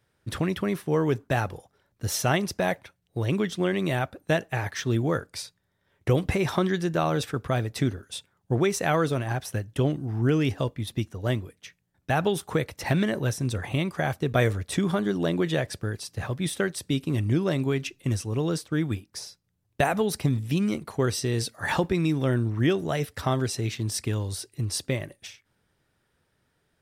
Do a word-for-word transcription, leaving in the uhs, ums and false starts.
in twenty twenty-four with Babbel, the science-backed language learning app that actually works. Don't pay hundreds of dollars for private tutors or waste hours on apps that don't really help you speak the language. Babbel's quick ten-minute lessons are handcrafted by over two hundred language experts to help you start speaking a new language in as little as three weeks. Babbel's convenient courses are helping me learn real-life conversation skills in Spanish.